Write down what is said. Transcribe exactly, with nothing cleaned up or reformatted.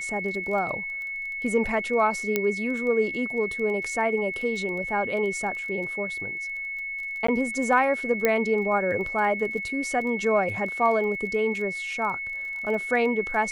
set it aglow. His impetuosity was usually equal to an exciting occasion without any such reinforcements. And his desire for the brandy and water implied that the too sudden joy had fallen with a dangerous shock on a frame depressed